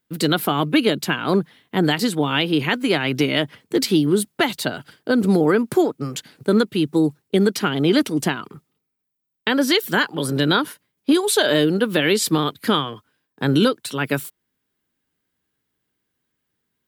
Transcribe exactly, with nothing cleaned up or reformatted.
lived in a far bigger town, and that is why he had the idea that he was better and more important than the people in the tiny little town. And as if that wasn't enough, he also owned a very smart car and looked like a